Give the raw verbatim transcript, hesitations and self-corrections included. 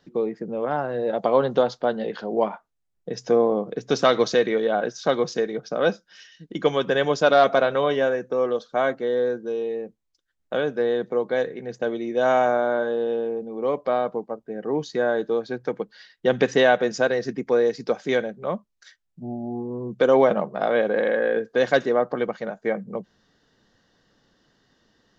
diciendo, ah, eh, apagón en toda España. Y dije, guau, esto, esto es algo serio ya, esto es algo serio, ¿sabes? Y como tenemos ahora la paranoia de todos los hackers, de, ¿sabes? De provocar inestabilidad en Europa por parte de Rusia y todo esto, pues ya empecé a pensar en ese tipo de situaciones, ¿no? Mm, pero bueno, a ver, eh, te dejas llevar por la imaginación, ¿no?